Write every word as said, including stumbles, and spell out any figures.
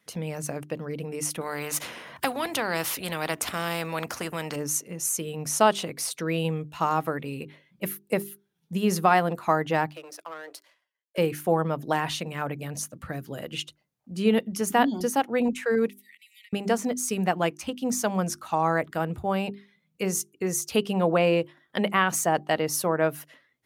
to me as I've been reading these stories. I wonder if, you know, at a time when Cleveland is is seeing such extreme poverty, if if these violent carjackings aren't a form of lashing out against the privileged. Do you know, does that Mm. does that ring true for anyone? I mean, doesn't it seem that like taking someone's car at gunpoint is is taking away an asset that is sort of